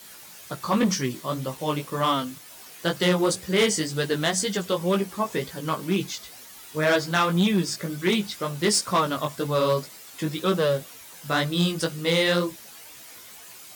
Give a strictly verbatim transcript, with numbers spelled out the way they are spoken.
a commentary on the Holy Quran, that there was places where the message of the Holy Prophet had not reached, whereas now news can reach from this corner of the world to the other by means of mail,